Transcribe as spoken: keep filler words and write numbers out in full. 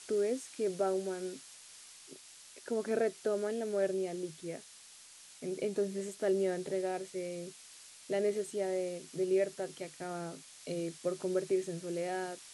tú ves que Bauman como que retoman la modernidad líquida. En- Entonces está el miedo a entregarse, la necesidad de, de libertad que acaba eh, por convertirse en soledad.